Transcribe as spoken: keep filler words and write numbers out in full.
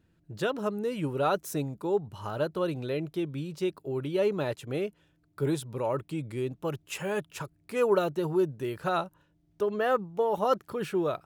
जब हमने युवराज सिंह को भारत और इंग्लैंड के बीच एक ओडीआई मैच में क्रिस ब्रॉड की गेंद पर छह छक्के उड़ाते हुए देखा तो मैं बहुत खुश हुआ।